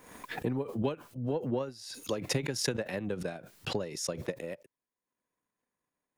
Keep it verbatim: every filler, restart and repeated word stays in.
And what what what was like? Take us to the end of that place, like the